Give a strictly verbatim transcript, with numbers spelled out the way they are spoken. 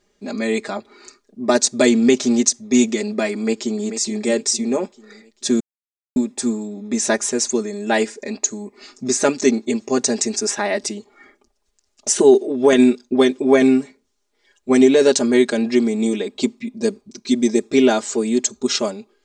in America, but by making it big and by making it, you get, you know, to to be successful in life and to be something important in society. So when when when when you let that American dream in you, like keep the keep be the pillar for you to push on,